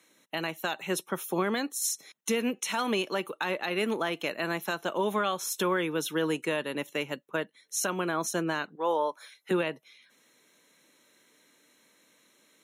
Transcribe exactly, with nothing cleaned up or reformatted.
And I thought his performance didn't tell me, like, I, I didn't like it. And I thought the overall story was really good. And if they had put someone else in that role who had